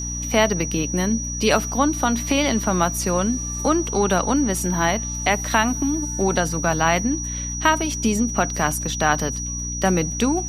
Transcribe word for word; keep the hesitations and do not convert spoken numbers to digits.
Pferde begegnen, die aufgrund von Fehlinformationen und/oder Unwissenheit erkranken oder sogar leiden, habe ich diesen Podcast gestartet, damit du